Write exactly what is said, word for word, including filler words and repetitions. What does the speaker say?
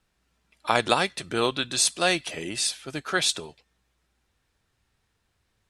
I'd like to build a display case for the crystal.